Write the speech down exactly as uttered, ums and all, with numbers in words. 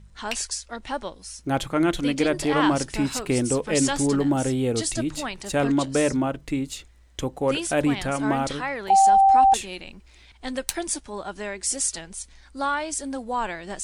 husks or pebbles. Ng'ato ka ng'ato nigi ratiro mar tich kendo en thuolo mar yiero tich, chal maber mar tich, to kod arita mar. These plants are entirely self-propagating, and the principle of their existence lies in the water that